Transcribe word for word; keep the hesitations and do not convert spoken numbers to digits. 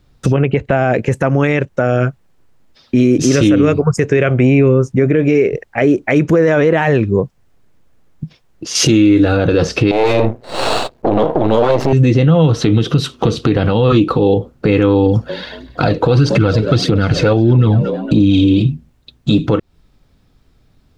supone que está, que está muerta y, y los saluda Sí, como si estuvieran vivos. Yo creo que ahí, ahí puede haber algo. sí, la verdad es que uno, uno a veces dice, no, soy muy cons- conspiranoico, pero hay cosas que lo hacen cuestionarse a uno y, y por